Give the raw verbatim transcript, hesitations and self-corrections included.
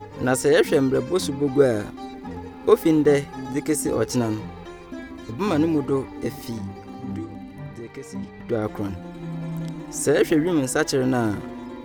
Na se yehwe mbrebo so bogu a ofinde dikesi ochina no obuma no mudo efi du dikesi do akron se yehwe wim nsa kire na